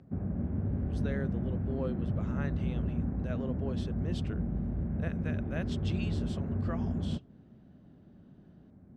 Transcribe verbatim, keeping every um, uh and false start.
was there, the little boy was behind him, and he, that little boy said, "Mister, that, that, that's Jesus on the cross."